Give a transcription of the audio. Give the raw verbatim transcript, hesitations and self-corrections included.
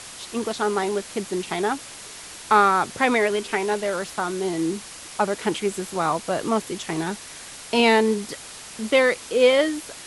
English online with kids in China. Uh, primarily China. There were some in other countries as well, but mostly China. And there is